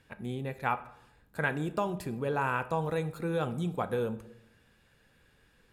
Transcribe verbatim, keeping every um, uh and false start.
นี้นะครับขณะนี้ต้องถึงเวลาต้องเร่งเครื่องยิ่งกว่าเดิม